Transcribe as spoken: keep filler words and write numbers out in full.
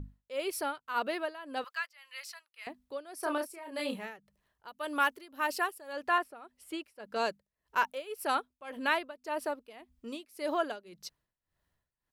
एहिसँ आबयवला नवका जेनरेशनकेँ कोनो समस्या नहि हैत, अपन मातृभाषा सरलतासँ सीखि सकत आ एहिसँ पढ़नाय बच्चासबकेँ नीक सेहो लगैछ।